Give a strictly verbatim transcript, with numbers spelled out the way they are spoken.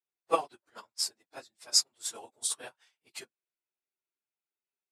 port de plainte, ce n'est pas une façon de se reconstruire et que